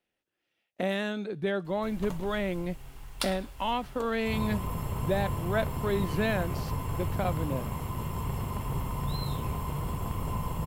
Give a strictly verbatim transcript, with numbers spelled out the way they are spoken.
And they're going to bring an offering that represents the covenant.